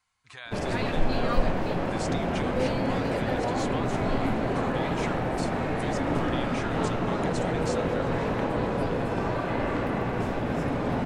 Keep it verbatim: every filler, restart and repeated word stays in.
Cast is the Steve Junction podcast is sponsored by Purdy Insurance. Visit Purdy Insurance on Buckets Street in Sunbury.